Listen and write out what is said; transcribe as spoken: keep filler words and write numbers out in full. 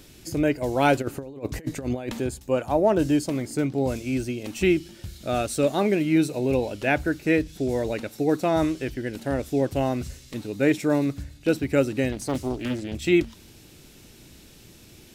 to make a riser for a little kick drum like this, but I wanted to do something simple and easy and cheap. Uh, so I'm going to use a little adapter kit for like a floor tom, if you're going to turn a floor tom into a bass drum, just because again it's simple, easy, and cheap.